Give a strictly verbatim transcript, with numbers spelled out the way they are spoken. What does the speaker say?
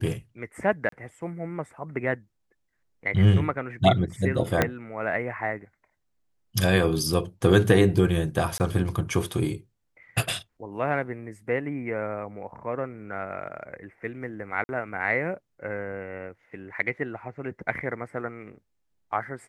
اوكي. متصدق، تحسهم هم اصحاب بجد. يعني تحسهم ما امم كانوش لا متصدق بيمثلوا فعلا. فيلم ولا اي حاجه. ايوه بالظبط. طب انت ايه الدنيا، انت احسن فيلم كنت شفته ايه؟ والله انا بالنسبه لي آه، مؤخرا آه، الفيلم اللي معلق معايا آه، في الحاجات اللي حصلت اخر مثلا عشر